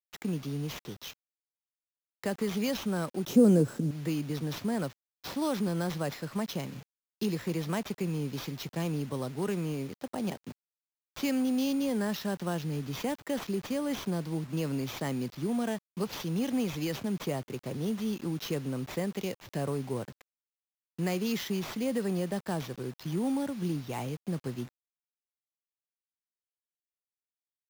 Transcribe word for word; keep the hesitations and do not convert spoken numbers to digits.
Комедийный скетч. Как известно, ученых, да и бизнесменов сложно назвать хохмачами. Или харизматиками, весельчаками и балагурами, это понятно. Тем не менее, наша отважная десятка слетелась на двухдневный саммит юмора во всемирно известном театре комедии и учебном центре «Второй город». Новейшие исследования доказывают, юмор влияет на поведение.